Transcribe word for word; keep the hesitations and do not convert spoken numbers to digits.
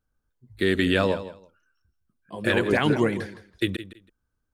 Gave a yellow. Oh, no, and it was downgrade. It, it,